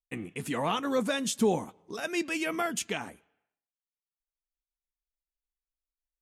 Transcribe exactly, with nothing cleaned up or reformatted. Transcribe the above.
If you're on a revenge tour, let me be your merch guy.